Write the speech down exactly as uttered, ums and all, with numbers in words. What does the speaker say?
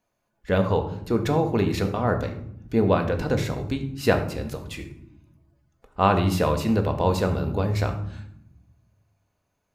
然后就招呼了一声阿尔北，并挽着他的手臂向前走去。阿里小心地把包厢门关上，